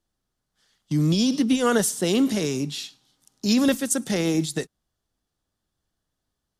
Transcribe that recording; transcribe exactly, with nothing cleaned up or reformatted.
You need to be on the same page, even if it's a page that